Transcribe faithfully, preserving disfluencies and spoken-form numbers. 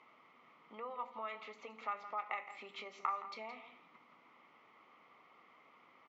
Know of more interesting transport app features out there?